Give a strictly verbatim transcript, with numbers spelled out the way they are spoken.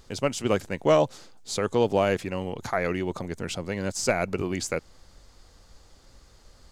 As much as we like to think, well, circle of life, you know, a coyote will come get there or something, and that's sad, but at least that